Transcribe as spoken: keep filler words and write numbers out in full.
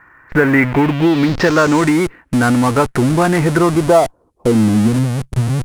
ಗುಡುಗು ಮಿಂಚೆಲ್ಲ ನೋಡಿ ನನ್ನ ಮಗ ತುಂಬಾನೇ ಹೆದರೋಗಿದ್ದ.